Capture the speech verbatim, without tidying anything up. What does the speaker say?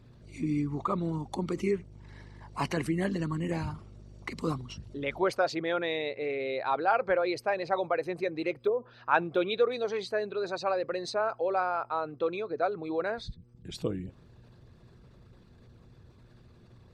y buscamos competir hasta el final de la manera que podamos. Le cuesta a Simeone eh, hablar, pero ahí está en esa comparecencia en directo. Antoñito Ruiz, no sé si está dentro de esa sala de prensa. Hola, Antonio, ¿qué tal? Muy buenas. Estoy.